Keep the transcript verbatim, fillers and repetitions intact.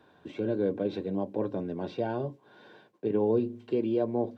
que me parece que no aportan demasiado, pero hoy queríamos